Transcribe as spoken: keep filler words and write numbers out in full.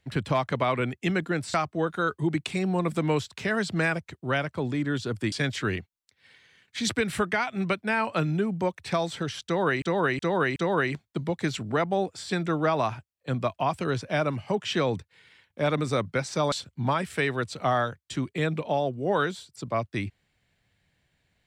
to talk about an immigrant stop worker who became one of the most charismatic radical leaders of the century. She's been forgotten, but now a new book tells her story. Story, story, story. The book is Rebel Cinderella, and the author is Adam Hochschild. Adam is a bestseller. My favorites are To End All Wars. It's about the